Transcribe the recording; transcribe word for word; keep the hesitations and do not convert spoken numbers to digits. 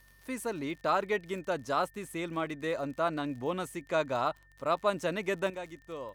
ಆಫೀಸಲ್ಲಿ ಟಾರ್ಗೆಟ್ಗಿಂತ ಜಾಸ್ತಿ ಸೇಲ್ ಮಾಡಿದ್ದೆ ಅಂತ ನಂಗ್ ಬೋನಸ್ ಸಿಕ್ಕಾಗ ಪ್ರಪಂಚನೇ ಗೆದ್ದಂಗಾಗಿತ್ತು.